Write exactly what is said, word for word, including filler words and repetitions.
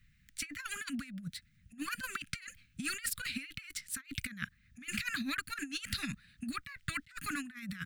ᱪᱮᱫᱟᱜ ᱩᱱᱟᱹᱜ ᱵᱟᱹᱭ ᱵᱩᱡᱽ? ᱱᱚᱣᱟ ᱫᱚ ᱢᱤᱫᱴᱟᱝ ᱤᱭᱩᱱᱮᱥᱠᱳ ᱦᱮᱨᱤᱴᱮᱡ ᱥᱟᱭᱤᱴ ᱠᱟᱱᱟ, ᱢᱮᱱᱠᱷᱟᱱ ᱦᱚᱲ ᱠᱚ ᱱᱤᱛ ᱦᱚᱸ ᱜᱚᱴᱟ ᱴᱚᱴᱷᱟ ᱠᱚ ᱱᱚᱝᱨᱟᱭᱮᱫᱟ।